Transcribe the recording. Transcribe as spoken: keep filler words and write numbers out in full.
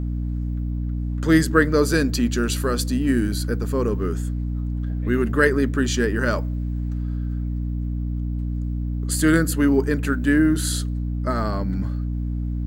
Please bring those in, teachers, for us to use at the photo booth. We would greatly appreciate your help. Students, we will introduce um,